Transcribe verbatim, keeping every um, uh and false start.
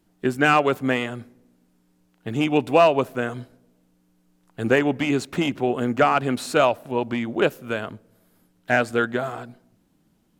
is now with man, and he will dwell with them, and they will be his people, and God himself will be with them as their God.